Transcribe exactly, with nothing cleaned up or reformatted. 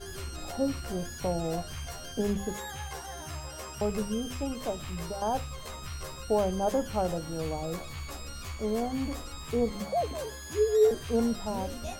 hateful into, or do you think that that's for another part of your life, and it, it impacts